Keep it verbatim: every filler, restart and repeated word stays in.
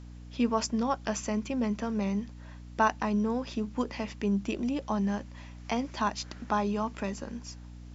He was not a sentimental man, but I know he would have been deeply honoured and touched by your presence.